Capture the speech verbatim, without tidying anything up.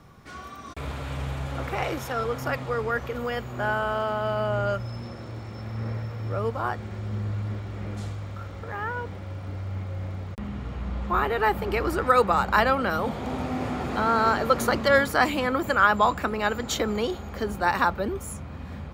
Okay, so it looks like we're working with uh, robot crab. Why did I think it was a robot? I don't know. Uh, it looks like there's a hand with an eyeball coming out of a chimney, because that happens.